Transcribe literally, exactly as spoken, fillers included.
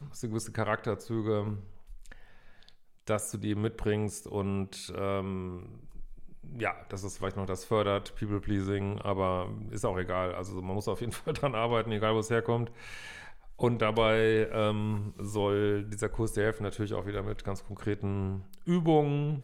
hast du gewisse Charakterzüge, dass du die mitbringst und ähm, ja, dass es vielleicht noch das fördert, People-Pleasing, aber ist auch egal. Also man muss auf jeden Fall dran arbeiten, egal wo es herkommt. Und dabei ähm, soll dieser Kurs dir helfen, natürlich auch wieder mit ganz konkreten Übungen,